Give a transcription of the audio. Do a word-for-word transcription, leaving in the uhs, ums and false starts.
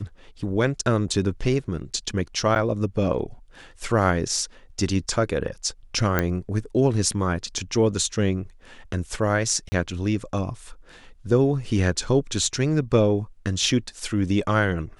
he went onto the pavement to make trial of the bow. Thrice did he tug at it, trying with all his might to draw the string, and thrice he had to leave off, though he had hoped to string the bow and shoot through the iron.